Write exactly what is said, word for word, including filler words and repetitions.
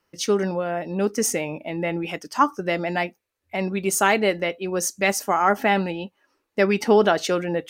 the children were noticing, and then we had to talk to them. And I and we decided that it was best for our family that we told our children the